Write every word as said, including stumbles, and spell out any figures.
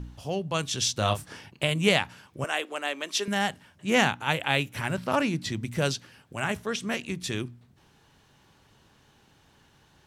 a whole bunch of stuff. And yeah, when I when I mentioned that, yeah, I, I kind of thought of you two because when I first met you two,